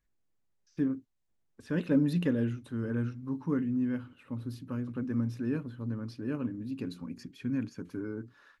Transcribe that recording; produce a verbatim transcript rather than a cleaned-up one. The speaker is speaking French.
C'est c'est vrai que la musique, elle ajoute, euh, elle ajoute beaucoup à l'univers. Je pense aussi par exemple à Demon Slayer. Sur Demon Slayer, les musiques, elles sont exceptionnelles. Ça te,